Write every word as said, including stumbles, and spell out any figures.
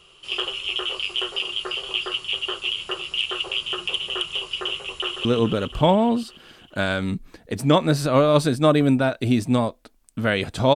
A little bit of pause. Um, it's not necessarily. Also, it's not even that he's not very tall.